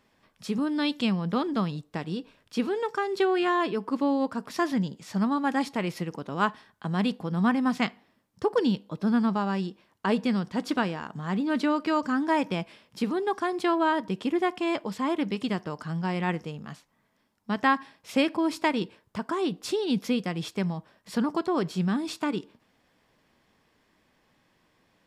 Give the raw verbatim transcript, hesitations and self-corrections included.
自分の意見をどんどん言ったり、自分の感情や欲望を隠さずにそのまま出したりすることはあまり好まれません。特に大人の場合、相手の立場や周りの状況を考えて、自分の感情はできるだけ抑えるべきだと考えられています。また、成功したり、高い地位についたりしても、そのことを自慢したり、